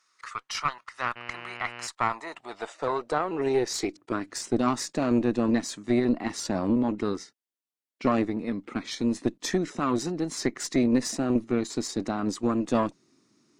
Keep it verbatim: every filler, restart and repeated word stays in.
For trunk that can be expanded with the fold-down rear seatbacks that are standard on S V and S L models. Driving impressions: the two thousand sixteen Nissan Versa sedans one.